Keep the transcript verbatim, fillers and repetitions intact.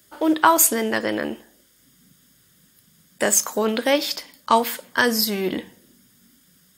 und Ausländerinnen. Das Grundrecht auf Asyl.